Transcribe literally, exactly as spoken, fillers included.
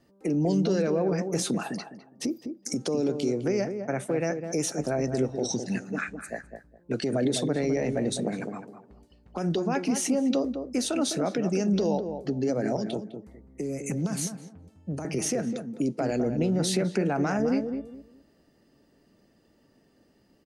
El mundo de la guagua es, es su madre, ¿sí? Y todo lo que vea para afuera es a través de los ojos de la mamá. Lo que es valioso para ella es valioso para la guagua. Cuando va creciendo, eso no se va perdiendo de un día para otro. Eh, es más, va creciendo. Y para los niños siempre la madre